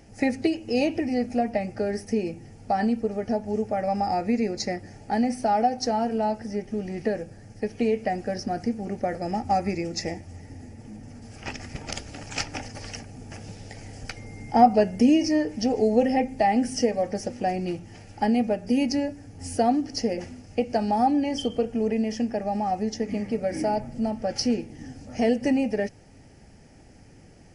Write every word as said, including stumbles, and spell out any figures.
અઠ્યાવીસ જેટલા ટેન્કર્સથી પાણી પુરવઠા પૂરું પાડવામાં આવી રહ્યો છે અને સાડા ચાર લાખ જેટલું લીટર અઠ્યાવીસ ટેન્કર્સમાંથી પૂરું પાડવામાં આવી રહ્યું છે. આ બધી જ જો ઓવરહેડ ટેન્ક્સ છે વોટર સપ્લાયની અને બધી જ સંપ છે એ તમામને સુપર ક્લોરિનેશન કરવામાં આવ્યું છે કેમ કે વરસાદના પછી હેલ્થની દ્રષ્ટિએ